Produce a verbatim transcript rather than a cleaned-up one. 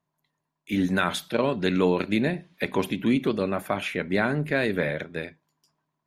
Il "nastro" dell'ordine è costituito da una fascia bianca e verde.